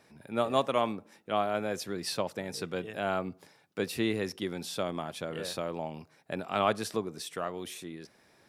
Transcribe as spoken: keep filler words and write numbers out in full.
Not, yeah. not that I'm, you know, I know it's a really soft answer, but yeah. um, but she has given so much over yeah. so long, and, and I just look at the struggles she is.